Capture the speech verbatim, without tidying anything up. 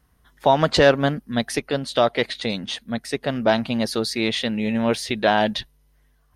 Former Chairman, Mexican Stock Exchange, Mexican Banking Association, Universidad